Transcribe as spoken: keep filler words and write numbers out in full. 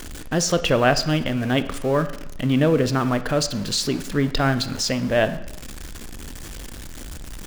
I slept here last night and the night before, and you know it is not my custom to sleep three times in the same bed.